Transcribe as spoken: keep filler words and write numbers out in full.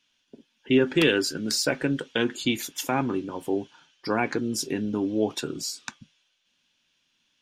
He appears in the second O'Keefe family novel "Dragons in the Waters".